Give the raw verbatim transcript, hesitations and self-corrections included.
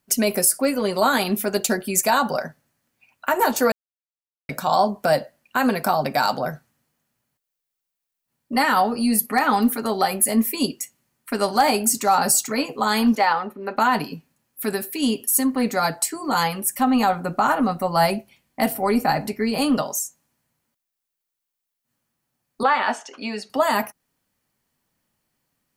to make a squiggly line for the turkey's gobbler. I'm not sure what it's called, but I'm going to call it a gobbler. Now use brown for the legs and feet. For the legs, draw a straight line down from the body. For the feet, simply draw two lines coming out of the bottom of the leg at forty-five degree angles. Last, use black